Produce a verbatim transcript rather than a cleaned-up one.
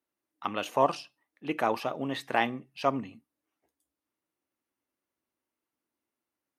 Amb l'esforç, li causa un estrany somni.